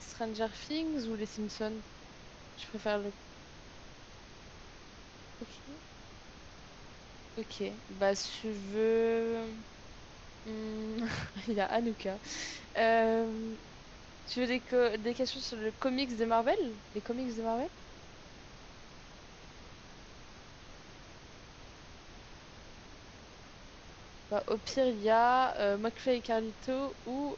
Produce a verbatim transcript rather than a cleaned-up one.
Stranger Things ou les Simpsons? Je préfère le... Ok. Ok. Bah si tu veux... Hmm, il y a Anouka. Euh... Tu veux des, co- des questions sur le comics de Marvel? Les comics de Marvel? Bah, au pire, il y a euh, McFly et Carlito ou